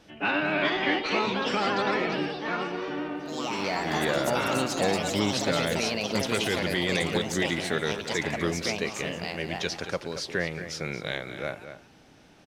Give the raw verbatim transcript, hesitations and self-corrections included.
Yeah, old blue skies, especially at the beginning, would really sort of take a broomstick and maybe just a couple of strings and and. Uh,